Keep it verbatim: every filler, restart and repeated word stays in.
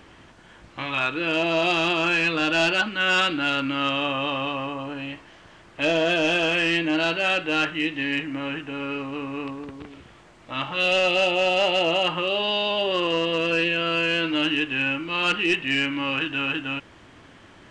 La da la da da na na na. Hey na da da da you do most do. Aha ho ya na you do most you do most do.